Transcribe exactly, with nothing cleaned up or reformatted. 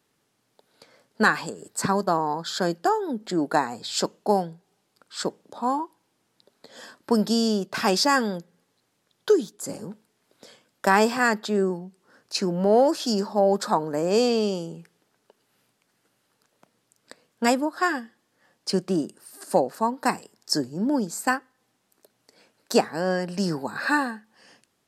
若是臭到隨當就該屬公屬婆，本其台上對走，該下就就冇去好床咧。愛屋下就佇後方界水門沙，行兒溜啊下，